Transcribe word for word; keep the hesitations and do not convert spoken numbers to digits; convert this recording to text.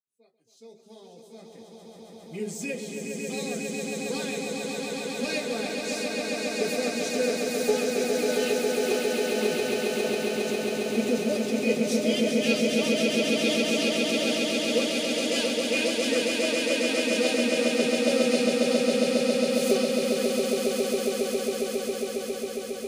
So-called fucking musicians, artists, writers, playwrights, because what you get is standing out.